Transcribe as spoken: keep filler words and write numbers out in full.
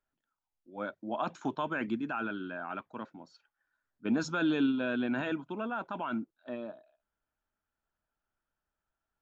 و- واضفوا طابع جديد على ال- على الكره في مصر. بالنسبه لل- لنهائي البطوله، لا طبعا. آه،